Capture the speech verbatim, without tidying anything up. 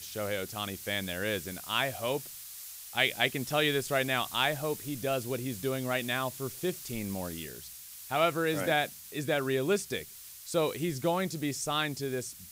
Shohei Ohtani fan there is. And I hope, I, I can tell you this right now, I hope he does what he's doing right now for fifteen more years. However, is right. that is that realistic? So he's going to be signed to this